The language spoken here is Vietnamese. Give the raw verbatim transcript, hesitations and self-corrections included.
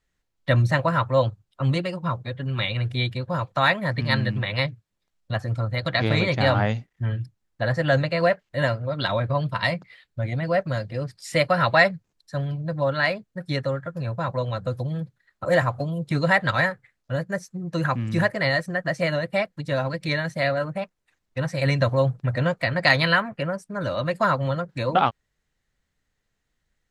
trùm sang khóa học luôn. Ông biết mấy cái khóa học kiểu trên mạng này kia, kiểu khóa học toán hay tiếng Anh trên Ừ, mạng ấy, là thường thường sẽ có trả ghê phí vậy này kia không? trời. Ừ. Là nó sẽ lên mấy cái web, đấy là web lậu hay cũng không phải, mà kiểu mấy web mà kiểu xe khóa học ấy, xong nó vô nó lấy, nó chia tôi rất nhiều khóa học luôn, mà tôi cũng ý là học cũng chưa có hết nổi á. Nó, nó, tôi học chưa Ừ. hết cái này, nó nó đã share tôi cái khác, tôi chờ học cái kia nó share tôi cái khác, kiểu nó share liên tục luôn, mà kiểu nó cài nó cài nhanh lắm, kiểu nó nó lựa mấy khóa học mà nó kiểu Đó,